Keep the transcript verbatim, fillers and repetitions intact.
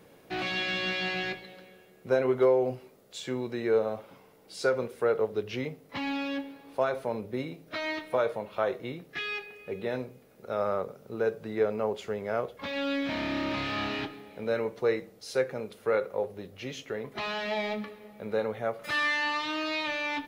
Then we go to the uh, seventh fret of the G, five on B, five on high E. Again, uh, let the uh, notes ring out. And then we play second fret of the G string, and then we have